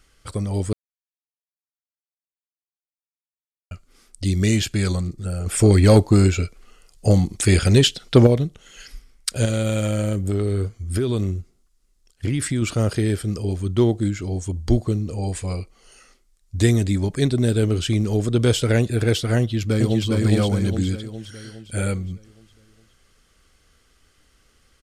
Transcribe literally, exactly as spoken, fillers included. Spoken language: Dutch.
dan over die meespelen uh, voor jouw keuze om veganist te worden. Uh, we willen reviews gaan geven over docu's, over boeken, over dingen die we op internet hebben gezien, over de beste restaurantjes bij ons, bij jou in de buurt. Um,